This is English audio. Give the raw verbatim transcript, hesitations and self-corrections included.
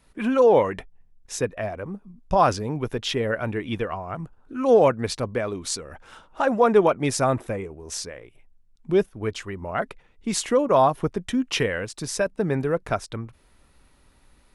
"Lord," said Adam, pausing with a chair under either arm. "Lord, Mister Bellew, sir, I wonder what Miss Anthea will say." With which remark he strode off with the two chairs to set them in their accustomed